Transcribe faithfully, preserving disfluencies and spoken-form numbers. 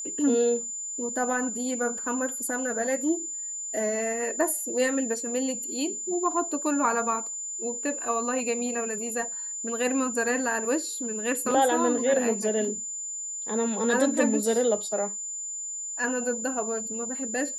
امم. وطبعا دي بتحمر في سمنة بلدي. آه بس ويعمل بشاميل تقيل وبحط كله على بعضه، وبتبقى والله جميلة ولذيذة، من غير موتزاريلا على الوش، من غير لا لا، صلصة، من من غير غير أي حاجة. موتزاريلا. انا انا أنا ضد مبحبش، الموتزاريلا بصراحة. أنا ضدها برضه، ما بحبهاش